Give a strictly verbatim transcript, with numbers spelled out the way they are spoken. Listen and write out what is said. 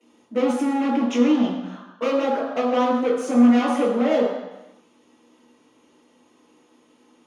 They seemed like a dream, or like a life that someone else had lived.